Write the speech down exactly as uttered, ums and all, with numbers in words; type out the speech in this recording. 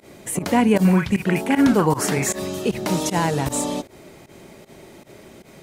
Citaria multiplicando voces. Escuchalas.